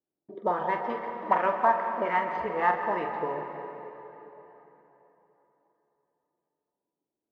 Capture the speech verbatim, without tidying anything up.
Mugitu aurretik, arropak erantsi beharko ditugu.